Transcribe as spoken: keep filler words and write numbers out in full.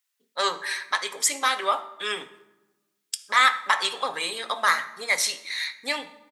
Ừ, bạn ấy cũng sinh ba đứa. Ừm. ba bạn ấy cũng ở với ông bà như nhà chị. Nhưng